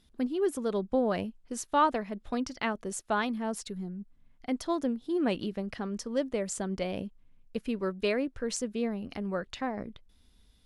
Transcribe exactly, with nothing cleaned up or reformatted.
When he was a little boy, his father had pointed out this fine house to him, and told him he might even come to live there some day, if he were very persevering and worked hard.